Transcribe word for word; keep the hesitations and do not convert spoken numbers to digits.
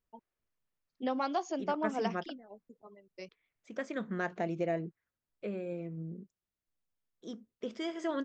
Nos mandó a y nos sentarnos a casi la nos mata. esquina, básicamente. Sí, casi nos mata, literal. Eh, y estoy desde ese momento